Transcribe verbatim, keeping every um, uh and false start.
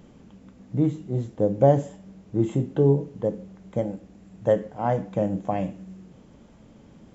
this is the best Risotto that can that I can find